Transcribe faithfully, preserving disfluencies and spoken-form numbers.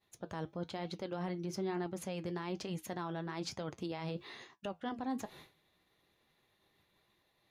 अस्पताल पहुचाए जिते ॾोहारियुनि जी सुञाणप सईद नाइच ऐं सनाउल्ला नाइच तौर थी आहे। डॉक्टरनि पारां